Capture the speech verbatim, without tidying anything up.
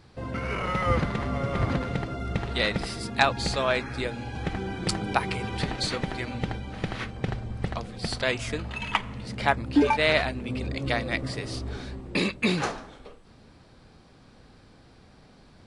Yeah, this is outside the um, back entrance of the, um, of the station. There's a cabin key there, and we can gain access.